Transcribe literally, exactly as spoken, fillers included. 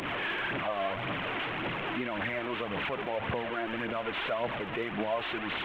uh, you know, handles of a football program in and of itself. But Dave Lawson is